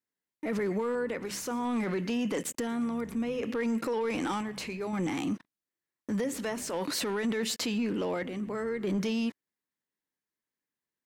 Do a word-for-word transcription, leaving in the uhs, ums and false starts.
Every word, every song, every deed that's done, Lord, may it bring glory and honor to your name. This vessel surrenders to you, Lord, in word, in deed,